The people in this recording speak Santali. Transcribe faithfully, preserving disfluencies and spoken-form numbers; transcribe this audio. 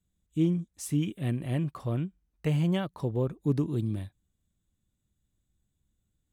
ᱤᱧ ᱥᱤ ᱮᱱ ᱮᱱ ᱠᱷᱚᱱ ᱛᱮᱦᱮᱧᱟᱜ ᱠᱷᱚᱵᱚᱨ ᱩᱫᱩᱜ ᱟᱹᱧ ᱢᱮ